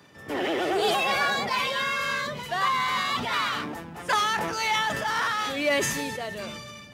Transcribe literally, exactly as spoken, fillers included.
悔しいだろう。